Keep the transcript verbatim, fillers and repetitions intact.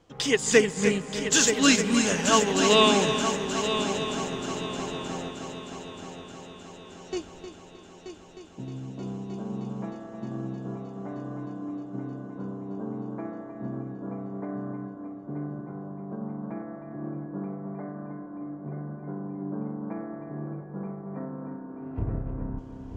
You can't save me. Just leave me the hell alone.